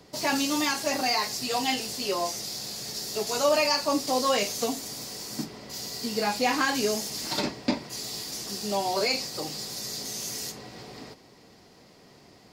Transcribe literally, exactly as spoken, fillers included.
Que a mí no me hace reacción el litio. Yo puedo bregar con todo esto. Y gracias a Dios, no de esto.